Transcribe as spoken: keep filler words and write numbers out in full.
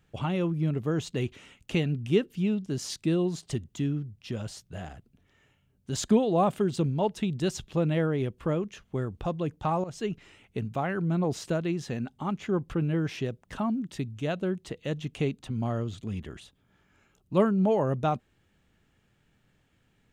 Ohio University can give you the skills to do just that. The school offers a multidisciplinary approach where public policy, environmental studies, and entrepreneurship come together to educate tomorrow's leaders. Learn more about